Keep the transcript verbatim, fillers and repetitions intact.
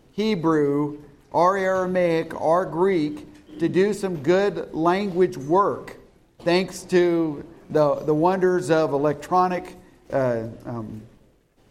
Hebrew or Aramaic or Greek to do some good language work, thanks to the, the wonders of electronic uh, um,